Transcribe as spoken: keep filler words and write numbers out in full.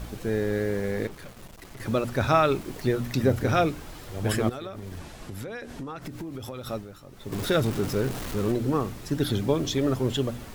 את קבלת קהל, קליטת קהל, וכן הלאה, ומה הטיפול בכל אחד ואחד. עכשיו, נתחיל לעשות את זה, זה לא נגמר. עשיתי חשבון שאם אנחנו נשאיר